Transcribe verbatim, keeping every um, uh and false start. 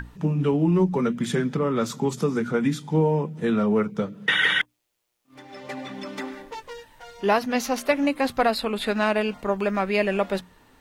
Punto uno con epicentro a las costas de Jalisco, en La Huerta. Las mesas técnicas para solucionar el problema vial en López